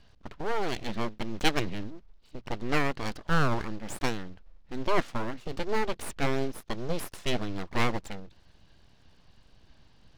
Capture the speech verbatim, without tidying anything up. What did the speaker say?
But why it had been given him, he could not at all understand, and therefore he did not experience the least feeling of gratitude.